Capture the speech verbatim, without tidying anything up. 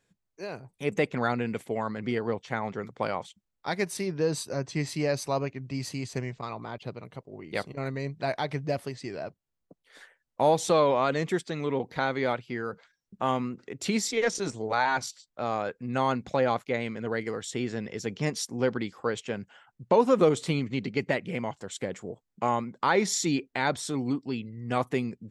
Yeah. If they can round into form and be a real challenger in the playoffs. I could see this uh, T C S, Lubbock, and D C semifinal matchup in a couple of weeks. Yep. You know what I mean? I, I could definitely see that. Also, uh, an interesting little caveat here. Um, TCS's last uh, non-playoff game in the regular season is against Liberty Christian. Both of those teams need to get that game off their schedule. Um, I see absolutely nothing